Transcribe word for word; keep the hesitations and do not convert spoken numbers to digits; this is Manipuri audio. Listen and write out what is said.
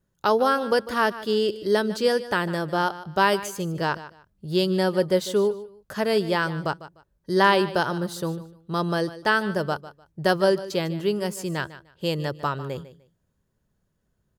ꯑꯋꯥꯡꯕ ꯊꯥꯛꯀꯤ ꯂꯝꯖꯦꯜ ꯇꯥꯟꯅꯕ ꯕꯥꯏꯛꯁꯤꯡꯒ ꯌꯦꯡꯅꯕꯗꯁꯨ ꯈꯔ ꯌꯥꯡꯕ, ꯂꯥꯏꯕ ꯑꯃꯁꯨꯡ ꯃꯃꯜ ꯇꯥꯡꯗꯕ ꯗꯕꯜ ꯆꯦꯟꯔꯤꯡ ꯑꯁꯤꯅ ꯍꯦꯟꯅ ꯄꯥꯝꯅꯩ꯫